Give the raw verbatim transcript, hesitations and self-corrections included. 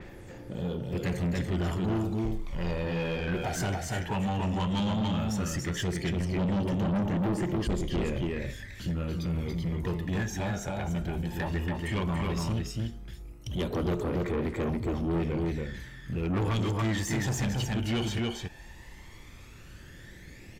Euh, peut-être un petit peu d'argot, euh, le passage à tutoiement, l'envoiement, ça c'est quelque chose qui est vraiment totalement nouveau, c'est quelque chose qui, qui, qui me, qui me, qui me botte bien, ça, ça permet de, de faire des lectures dans le récit. Il y a quoi d'autre avec lesquels on peut jouer, le, le, le, Laurent Doré, je sais que ça c'est un petit peu dur, dur.